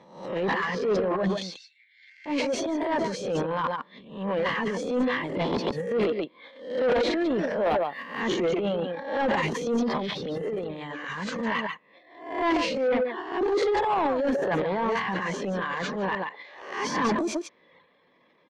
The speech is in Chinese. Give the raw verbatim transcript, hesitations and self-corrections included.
回答这个问题。但是现在不行了，因为他的心还在瓶子里。就在这一刻，他决定要把心从瓶子里面拿出来。但是他不知道要怎么样才把心拿出来，他想不起。